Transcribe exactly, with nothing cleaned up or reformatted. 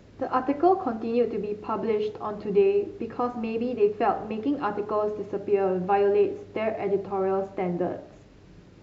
The article continued to be published on Today because maybe they felt making articles disappear violates their editorial standards